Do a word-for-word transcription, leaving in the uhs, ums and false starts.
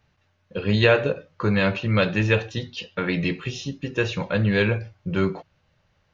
Riyad connaît un climat désertique avec des précipitations annuelles de .